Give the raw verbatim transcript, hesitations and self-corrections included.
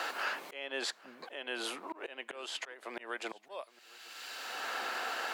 and is and is and it goes straight from the original book.